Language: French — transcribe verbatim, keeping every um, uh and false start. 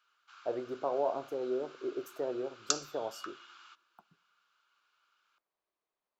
avec des parois intérieures et extérieures bien différenciées.